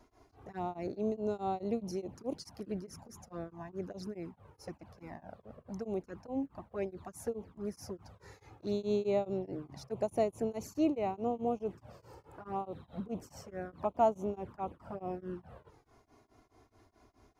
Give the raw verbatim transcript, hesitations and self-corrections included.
А, именно люди творческие, люди искусства, они должны все-таки думать о том, какой они посыл несут. И что касается насилия, оно может а, быть показано как а,